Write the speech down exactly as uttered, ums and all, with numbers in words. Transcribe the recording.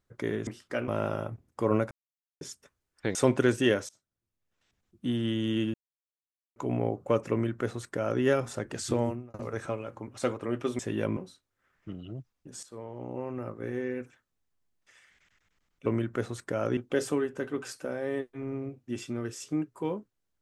que es mexicana, Corona Fest. Sí. Son tres días y como cuatro mil pesos cada día, o sea que son, a ver, déjame la, o sea, cuatro mil pesos se llaman, uh-huh. que son, a ver, los mil pesos cada día. El peso ahorita creo que está en diecinueve punto cinco.